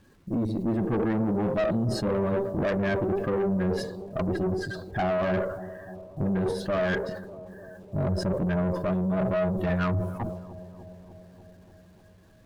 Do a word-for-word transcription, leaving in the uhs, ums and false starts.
these, these are programmable buttons. So like right now, if you could film this, obviously this is power, Windows start, uh, something else, volume up, volume down.